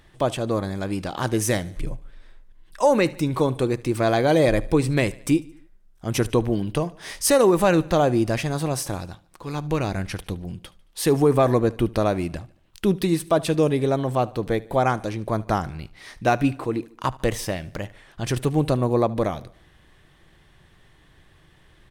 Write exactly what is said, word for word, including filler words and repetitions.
spacciatore nella vita, ad esempio, o metti in conto che ti fai la galera e poi smetti a un certo punto. Se lo vuoi fare tutta la vita c'è una sola strada: collaborare a un certo punto, se vuoi farlo per tutta la vita. Tutti gli spacciatori che l'hanno fatto per quaranta cinquanta anni, da piccoli a per sempre, a un certo punto hanno collaborato.